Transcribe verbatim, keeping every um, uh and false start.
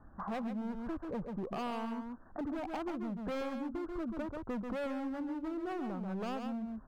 Have you such as you are, and wherever we go, we will forget the day when we will no longer love you.